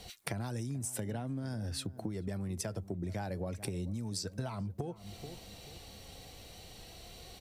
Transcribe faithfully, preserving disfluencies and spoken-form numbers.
canale Instagram su cui abbiamo iniziato a pubblicare qualche news lampo.